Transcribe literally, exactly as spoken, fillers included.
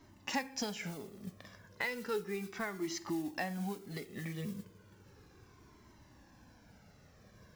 Cactus Road, Anchor Green Primary School and Woodleigh Lane.